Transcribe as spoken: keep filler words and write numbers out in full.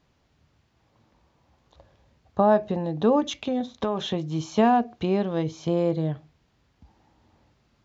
папины дочки сто шестьдесят первая серия